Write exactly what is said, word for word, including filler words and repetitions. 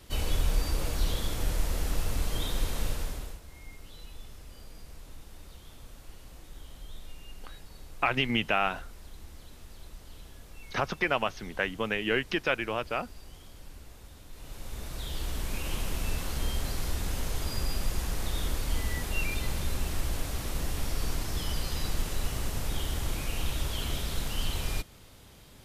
아닙니다. 다섯 개 남았습니다. 이번에 열 개짜리로 하자.